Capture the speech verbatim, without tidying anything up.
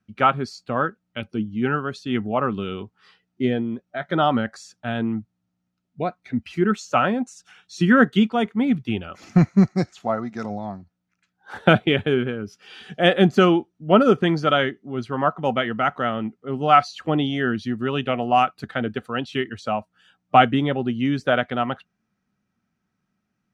He got his start at the University of Waterloo in economics and what, computer science? So you're a geek like me, Dino. That's why we get along. Yeah, it is. And, and so one of the things that I was remarkable about your background over the last twenty years, you've really done a lot to kind of differentiate yourself by being able to use that economics